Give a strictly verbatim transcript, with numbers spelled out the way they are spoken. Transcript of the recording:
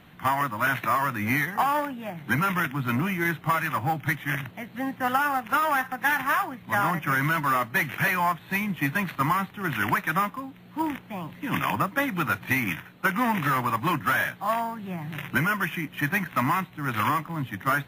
Power the last hour of the year? Oh, yes. Remember it was a New Year's party, the whole picture? It's been so long ago, I forgot how we started. Well, don't you remember our big payoff scene? She thinks the monster is her wicked uncle? Who thinks? You know, the babe with the teeth. The goon girl with a blue dress. Oh, yes. Remember, she, she thinks the monster is her uncle, and she tries